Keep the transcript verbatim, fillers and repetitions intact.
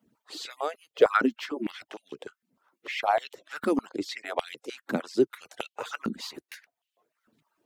سٲنۍ چارٕ چھِ محدوٗد، شاید ہٮ۪کو نہٕ أسۍ رِوایتی قرضہٕ خٲطرٕ اہل گٔژھِتھ۔